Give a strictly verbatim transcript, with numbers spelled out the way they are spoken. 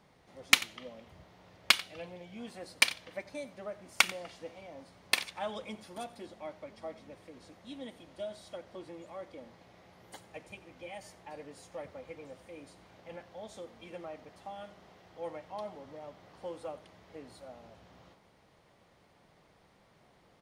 versus one. And I'm going to use this, if I can't directly smash the hands, I will interrupt his arc by charging the face. So even if he does start closing the arc in, I take the gas out of his strike by hitting the face, and also either my baton or my arm will now close up his uh,